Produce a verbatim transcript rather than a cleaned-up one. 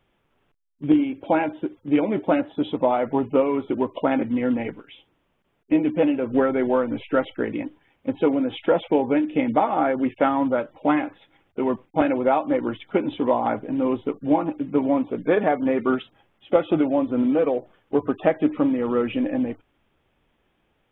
the plants, the only plants to survive were those that were planted near neighbors, independent of where they were in the stress gradient. And so when the stressful event came by, we found that plants that were planted without neighbors couldn't survive, and those that one, the ones that did have neighbors, especially the ones in the middle, were protected from the erosion, and they